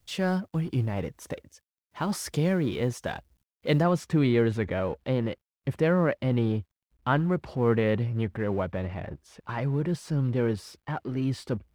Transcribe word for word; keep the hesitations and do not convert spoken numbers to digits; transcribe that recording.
Russia or United States? How scary is that? And that was two years ago. And if there are any unreported nuclear weapon heads, I would assume there is at least a